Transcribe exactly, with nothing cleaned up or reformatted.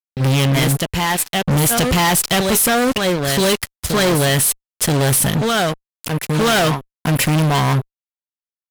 You missed a past episode? Missed a past episode? Playlist. Click playlist to listen. Hello. I'm Trina Hello. Mall. I'm Trina Mall.